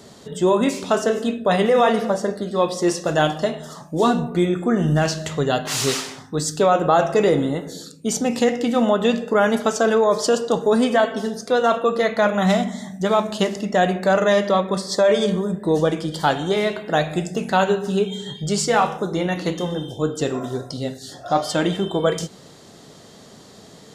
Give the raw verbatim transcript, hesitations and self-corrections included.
जो भी फसल की पहले वाली फसल की जो अवशेष पदार्थ है वह बिल्कुल नष्ट हो जाती है। उसके बाद बात करें में इसमें खेत की जो मौजूद पुरानी फसल है वो अवशेष तो हो ही जाती है। उसके बाद आपको क्या करना है, जब आप खेत की तैयारी कर रहे हैं तो आपको सड़ी हुई गोबर की खाद, ये एक प्राकृतिक खाद होती है जिसे आपको देना खेतों में बहुत ज़रूरी होती है। तो आप सड़ी हुई गोबर की